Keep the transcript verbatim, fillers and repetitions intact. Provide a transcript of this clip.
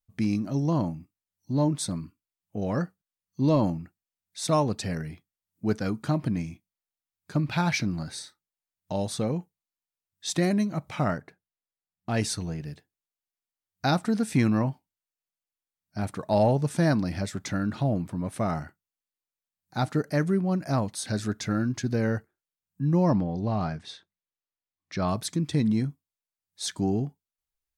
being alone, lonesome, or lone, solitary, without company, compassionless. Also, standing apart, isolated. After the funeral, after all the family has returned home from afar, after everyone else has returned to their normal lives, jobs continue, school,